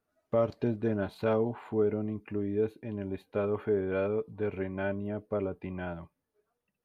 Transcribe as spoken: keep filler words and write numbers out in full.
Partes de Nassau fueron incluidas en el estado federado de Renania-Palatinado.